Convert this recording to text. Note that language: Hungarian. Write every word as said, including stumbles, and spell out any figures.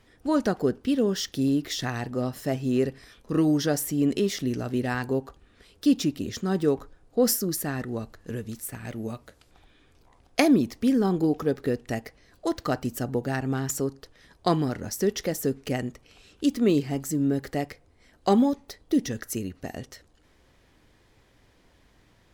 Voltak ott piros, kék, sárga, fehér, rózsaszín és lila virágok, kicsik és nagyok, hosszú szárúak, rövid szárúak. Emitt pillangók röpködtek, ott Katica bogár mászott, a marra szöcske szökkent, itt méhek zümmögtek, a mott tücsök ciripelt.